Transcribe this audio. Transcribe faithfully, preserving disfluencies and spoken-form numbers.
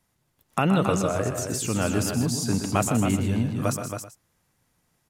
Andererseits ist Journalismus, sind Massenmedien, was